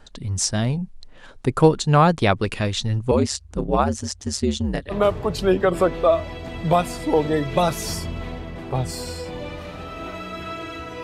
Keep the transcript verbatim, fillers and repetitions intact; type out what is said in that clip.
insane. The court denied the application and voiced the wisest decision that मैं अब कुछ नहीं कर सकता, बस हो गई, बस, बस.